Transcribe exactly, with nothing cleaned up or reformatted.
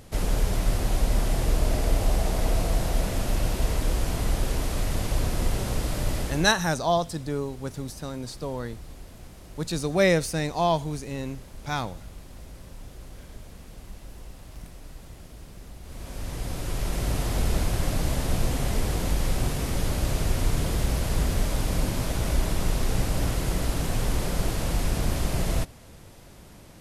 And that has all to do with who's telling the story, which is a way of saying all who's in power.